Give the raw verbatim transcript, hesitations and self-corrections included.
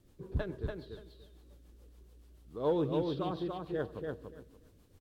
repentance, though he sought it carefully.